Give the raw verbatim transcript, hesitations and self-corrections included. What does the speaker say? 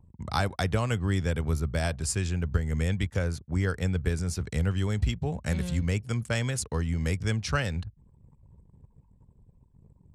I, I don't agree that it was a bad decision to bring him in because we are in the business of interviewing people. And mm. if you make them famous or you make them trend,